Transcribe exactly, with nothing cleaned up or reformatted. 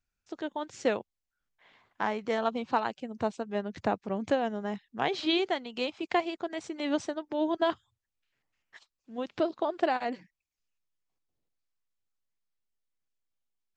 o que aconteceu. Aí daí ela vem falar que não tá sabendo o que tá aprontando, né? Imagina, ninguém fica rico nesse nível sendo burro, não. Muito pelo contrário.